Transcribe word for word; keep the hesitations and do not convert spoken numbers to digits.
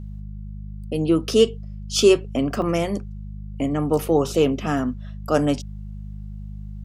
when you click ship and comment and number four same time gonna